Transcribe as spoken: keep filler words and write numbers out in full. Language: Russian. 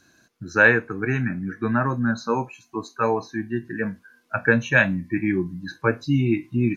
За это время международное сообщество стало свидетелем окончания периода деспотии и